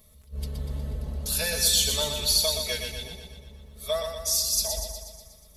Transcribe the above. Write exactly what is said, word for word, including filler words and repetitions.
treize chemin de Sangalino, vingt, six cents,